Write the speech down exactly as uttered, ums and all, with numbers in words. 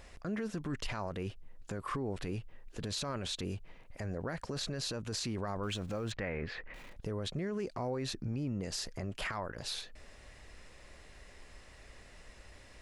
Under the brutality, the cruelty, the dishonesty, and the recklessness of the sea robbers of those days, there was nearly always meanness and cowardice.